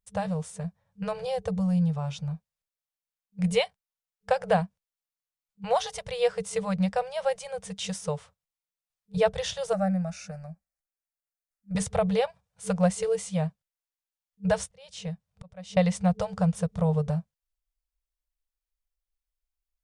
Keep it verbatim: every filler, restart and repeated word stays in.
ставился, но мне это было и не важно. Где? Когда? Можете приехать сегодня ко мне в одиннадцать часов? Я пришлю за вами машину. Без проблем, согласилась я. До встречи, попрощались на том конце провода.